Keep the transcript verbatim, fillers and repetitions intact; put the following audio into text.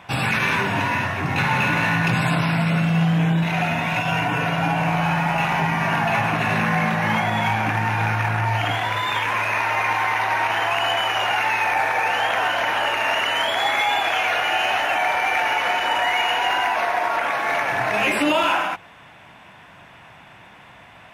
Thanks a lot.